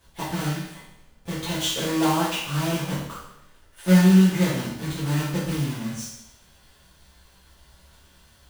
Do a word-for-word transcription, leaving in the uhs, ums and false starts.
At length they touched a large iron hook, firmly driven into one of the beams.